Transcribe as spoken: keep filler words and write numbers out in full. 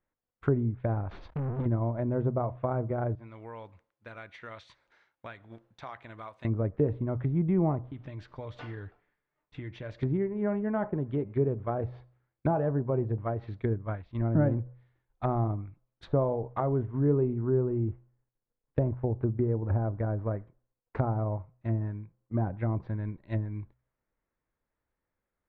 pretty fast, you know, and there's about five guys in the world that I trust, like w- talking about things like this, you know, because you do want to keep things close to your to your chest, because you you know you're not going to get good advice. Not everybody's advice is good advice, you know what right. I mean? Um, so I was really, really thankful to be able to have guys like Kyle and Matt Johnson and and